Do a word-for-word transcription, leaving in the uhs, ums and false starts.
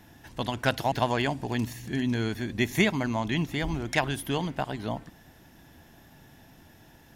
pendant quatre ans travaillant pour une, une, des firmes allemandes, une firme, Karl Storz par exemple.